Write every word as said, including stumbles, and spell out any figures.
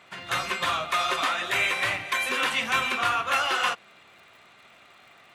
हम बाबा वाले हैं, सुनो जी हम बाबा।